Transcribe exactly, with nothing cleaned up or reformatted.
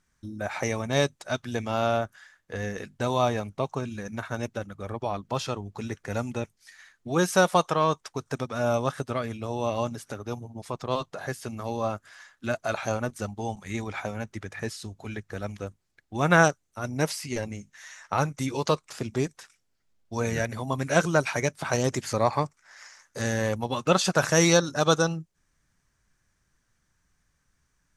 الحيوانات قبل ما آه، الدواء ينتقل لان احنا نبدأ نجربه على البشر وكل الكلام ده. وفترات كنت ببقى واخد رأيي اللي هو اه نستخدمهم، وفترات احس ان هو لا، الحيوانات ذنبهم ايه والحيوانات دي بتحس وكل الكلام ده. وانا عن نفسي يعني عندي قطط في البيت، ويعني هما من اغلى الحاجات في حياتي بصراحة. أه ما بقدرش اتخيل ابدا.